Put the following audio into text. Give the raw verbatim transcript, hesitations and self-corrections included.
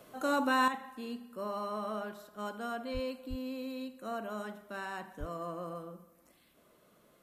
Kabácsikkal, s adalékig a ragypáccal.